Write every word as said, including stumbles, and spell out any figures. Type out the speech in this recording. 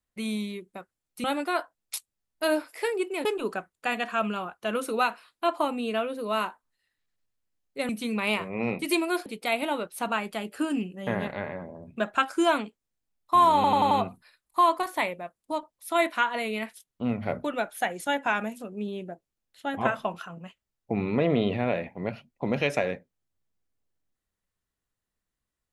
ดีแบบจริงแล้วมันก็ เออ เครื่องยึดเหนี่ยวขึ้นอยู่กับการกระทำเราอะแต่รู้สึกว่าถ้าพอมีแล้วรู้สึกว่า อย่างจริงไหมอือ่ะ มจริงๆมันก็คือจิตใจให้เราแบบสบายใจขึ้นอะไรออ่าย่างเงี้ยอ่าอ่าแบบพักเครื่อง พ่อือมพ่อก็ใส่แบบพวกสร้อยพระอะไรอย่างเงี้ยนะอืมครับคุณแบบใส่สร้อยพระไหมสมมติมีแบบสร้อยอ๋อพระของขลังไหมผมไม่มีเท่าไหร่ผมไม่ผมไม่เคยใส่เลย